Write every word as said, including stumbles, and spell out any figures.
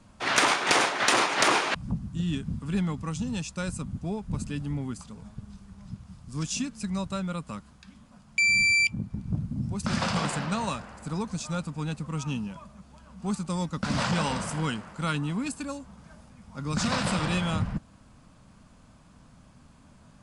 И время упражнения считается по последнему выстрелу. Звучит сигнал таймера так. После этого сигнала стрелок начинает выполнять упражнение. После того, как он сделал свой крайний выстрел, оглашается время